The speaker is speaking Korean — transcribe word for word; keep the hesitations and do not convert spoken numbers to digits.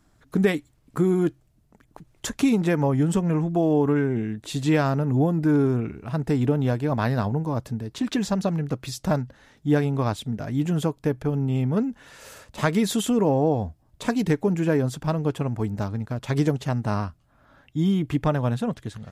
근데 그 특히 이제 뭐 윤석열 후보를 지지하는 의원들한테 이런 이야기가 많이 나오는 것 같은데 칠칠삼삼 님도 비슷한 이야기인 것 같습니다. 이준석 대표님은 자기 스스로 차기 대권 주자 연습하는 것처럼 보인다. 그러니까 자기 정치한다. 이 비판에 관해서는 어떻게 생각하세요?